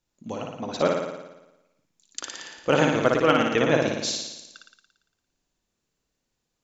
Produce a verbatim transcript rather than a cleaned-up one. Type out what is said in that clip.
Bueno, vamos a ver. Por ejemplo, particularmente me voy a Teams.